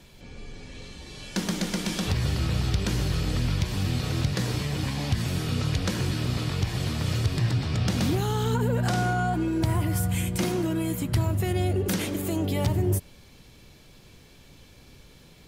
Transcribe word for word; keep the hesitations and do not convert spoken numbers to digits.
Confidence, you think you haven't